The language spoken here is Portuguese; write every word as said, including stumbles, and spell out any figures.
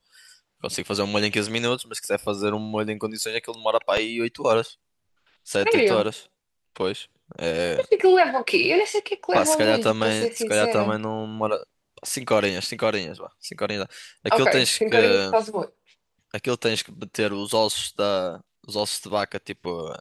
Consigo fazer um molho em quinze minutos, mas se quiser fazer um molho em condições, aquilo demora para aí oito horas. Sete oito Sério? horas. Pois. É. Mas aquilo leva o quê? Eu nem sei o que é que Pá, leva se calhar ali, para também, ser se calhar sincera. também não demora. Cinco horinhas, cinco horinhas, vá. Cinco horinhas. Ok, Aquilo tens que. cinco horinhas faz o molho. Aquilo tens que meter os ossos da. Os ossos de vaca, tipo,